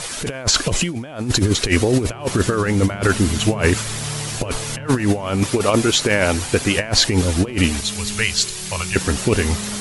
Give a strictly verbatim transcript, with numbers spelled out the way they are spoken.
could ask a few men to his table without referring the matter to his wife, but everyone would understand that the asking of ladies was based on a different footing.